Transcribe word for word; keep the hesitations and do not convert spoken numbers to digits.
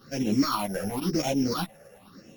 أنا معنا نريد أن نؤكد